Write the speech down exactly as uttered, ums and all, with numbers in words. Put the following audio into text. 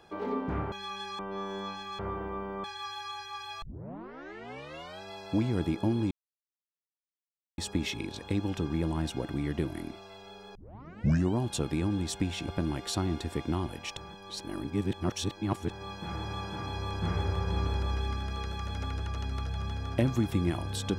We are the only species able to realize what we are doing. We are also the only species open like scientific knowledge. Snare and give it, nurse it, off it. Everything else depends.